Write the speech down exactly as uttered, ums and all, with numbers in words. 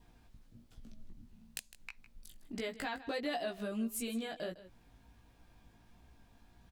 Ɖeka kpe ɖe eve ŋutie nye et.